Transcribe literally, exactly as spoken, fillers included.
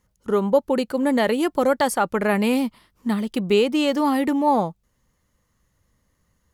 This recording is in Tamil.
ரொம்ப புடிக்கும்னு நெறைய புரோட்டா சாப்பிடுறானே, நாளைக்கு பேதி ஏதும் ஆயிடுமோ?